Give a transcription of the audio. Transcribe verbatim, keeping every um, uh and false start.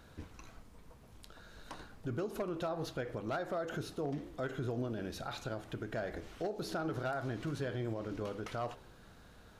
De beeldfototafel spreekt wordt live uitgezonden en is achteraf te bekijken. Openstaande vragen en toezeggingen worden door de tafel